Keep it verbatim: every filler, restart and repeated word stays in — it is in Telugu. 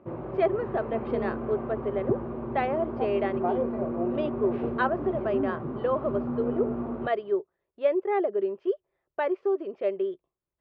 చర్మ సంరక్షణ ఉత్పత్తులను తయారు చేయడానికి మీకు అవసరమైన లోహ వస్తువులు మరియు యంత్రాల గురించి పరిశోధించండి.